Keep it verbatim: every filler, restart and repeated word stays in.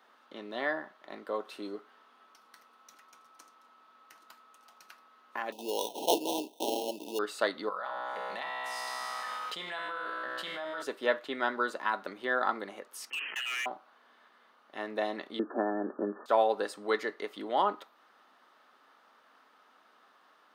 in there and go to add your home and your site U R L. Next. Team member, team members, if you have team members, add them here. I'm going to hit schedule. And then you can install this widget if you want.